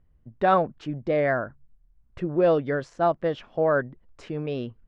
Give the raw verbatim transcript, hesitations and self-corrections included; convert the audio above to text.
Don't you dare to will your selfish hoard to me.